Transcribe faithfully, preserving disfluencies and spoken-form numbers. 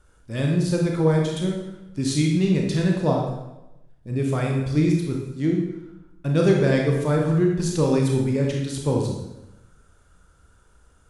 Then, said the coadjutor, this evening at ten o'clock, and if I am pleased with you, another bag of five hundred pistoles will be at your disposal.